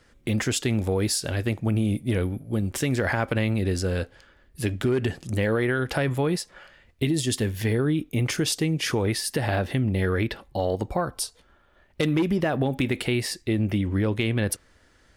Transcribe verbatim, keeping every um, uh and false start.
interesting voice. And I think when he, you know, when things are happening, it is a, it's a good narrator type voice. It is just a very interesting choice to have him narrate all the parts. And maybe that won't be the case in the real game, and it's